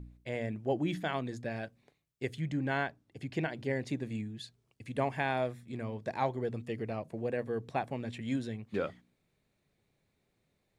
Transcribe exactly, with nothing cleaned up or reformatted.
And what we found is that if you do not, if you cannot guarantee the views, if you don't have, you know, the algorithm figured out for whatever platform that you're using, yeah.